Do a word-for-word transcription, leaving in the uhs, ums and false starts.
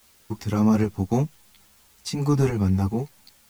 드라마를 보고 친구들을 만나고